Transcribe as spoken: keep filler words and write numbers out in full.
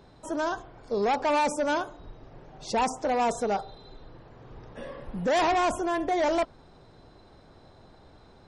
లోకవాసన, శాస్త్రవాసన. దేహవాసన అంటే ఎల్ల